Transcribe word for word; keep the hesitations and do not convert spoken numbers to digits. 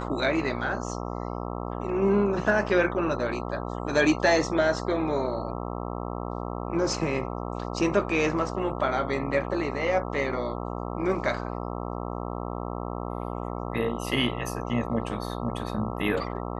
jugar y demás, nada que ver con lo de ahorita. Lo de ahorita es más como, no sé, siento que es más como para venderte la idea, pero no encaja. Okay, sí, eso tiene muchos, mucho sentido.